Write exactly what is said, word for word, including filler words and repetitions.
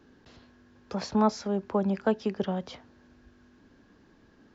пластмассовые пони как играть